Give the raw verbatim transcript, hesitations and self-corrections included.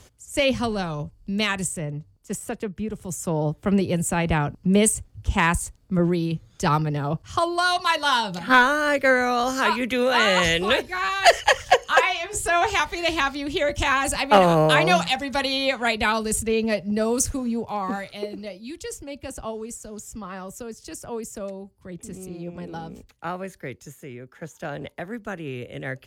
say hello, Madison, to such a beautiful soul from the inside out, Miss Cass Marie Domino. Hello, my love. Hi, girl. How oh, you doing? Oh, my gosh. I am so happy to have you here, Cass. I mean, oh. I know everybody right now listening knows who you are, and you just make us always so smile. So it's just always so great to see you, my love. Always great to see you, Krista, and everybody in our